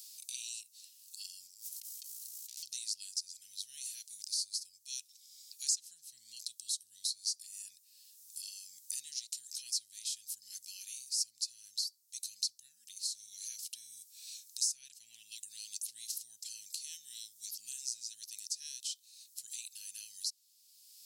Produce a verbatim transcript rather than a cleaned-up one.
eight, um, all these lenses, and I was very happy with the system. But I suffer from multiple sclerosis, and um, energy conservation for my body sometimes becomes a priority. So I have to decide if I want to lug around a three, four pound camera with lenses, everything attached, for eight, nine hours.